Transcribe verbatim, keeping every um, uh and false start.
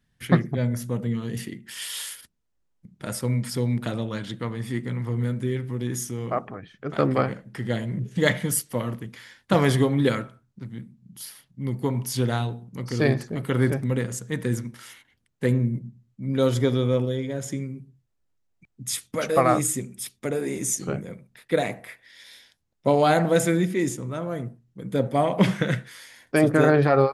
ganho o Sporting ao Benfica. Pá, sou, um- sou um bocado alérgico ao Benfica, não vou mentir, por Ah, isso, pois, eu pá, que, também. ga- que ganho, que ganho o Sporting. Talvez jogou melhor, no cômputo geral, Sim, acredito, sim, acredito sim. que mereça. E tens, tem o melhor jogador da liga, assim, Disparado. disparadíssimo, disparadíssimo, Sim. meu. Que craque. Para o ano vai ser difícil, não é bem? Muita pau. De Tenho que certeza. arranjar